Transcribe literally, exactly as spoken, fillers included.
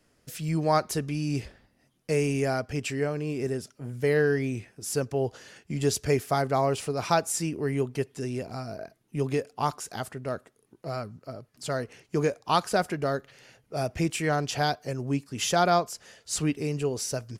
If you want to be a uh, Patreon-y, it is very simple. You just pay five dollars for the hot seat, where you'll get the uh, you'll get Ox After Dark. Uh, uh, sorry, you'll get Ox After Dark, uh, Patreon chat, and weekly shoutouts. Sweet Angel is seven